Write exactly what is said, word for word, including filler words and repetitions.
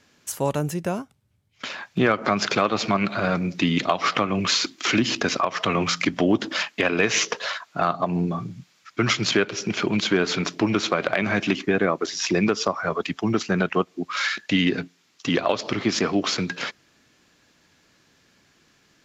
Was fordern Sie da? Ja, ganz klar, dass man ähm, die Aufstallungspflicht, das Aufstallungsgebot erlässt. Äh, am wünschenswertesten für uns wäre es, wenn es bundesweit einheitlich wäre, aber es ist Ländersache. Aber die Bundesländer dort, wo die, die Ausbrüche sehr hoch sind,